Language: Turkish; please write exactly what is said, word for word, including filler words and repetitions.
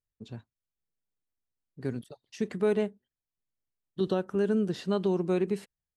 bence görüntü. Çünkü böyle dudakların dışına doğru böyle bir